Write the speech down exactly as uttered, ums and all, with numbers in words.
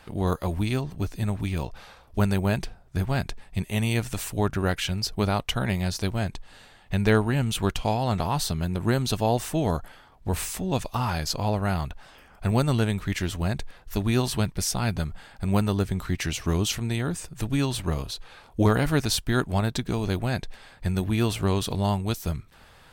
were a wheel within a wheel. When they went, they went in any of the four directions without turning as they went. And their rims were tall and awesome, and the rims of all four were full of eyes all around. And when the living creatures went, the wheels went beside them. And when the living creatures rose from the earth, the wheels rose. Wherever the Spirit wanted to go, they went, and the wheels rose along with them.